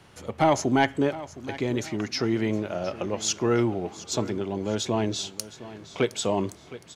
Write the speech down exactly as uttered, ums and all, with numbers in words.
A powerful magnet, again if you're retrieving uh, a lost screw or something along those lines, clips on.